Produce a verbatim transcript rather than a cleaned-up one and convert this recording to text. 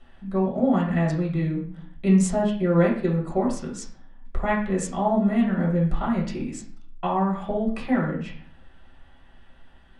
Go on as we do in such irregular courses, practice all manner of impieties, our whole carriage,